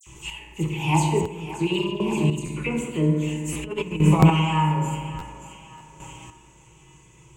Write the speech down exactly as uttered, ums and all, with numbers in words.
The patch of green and crimson swimming before my eyes.